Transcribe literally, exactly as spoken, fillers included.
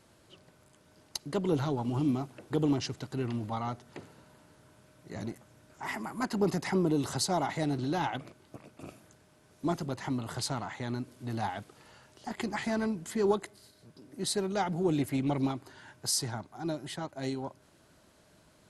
قبل الهوا مهمة، قبل ما نشوف تقرير المباراة، يعني ما تبغى أنت تتحمل الخسارة أحيانا للاعب، ما تبغى تحمل الخسارة أحيانا للاعب، لكن أحيانا في وقت يصير اللاعب هو اللي في مرمى السهام. أنا إن شاء الله أيوة